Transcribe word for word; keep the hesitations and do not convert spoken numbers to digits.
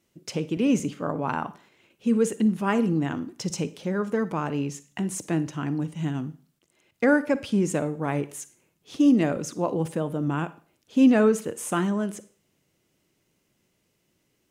take it easy for a while. He was inviting them to take care of their bodies and spend time with him. Erica Pizzo writes, he knows what will fill them up. He knows that silence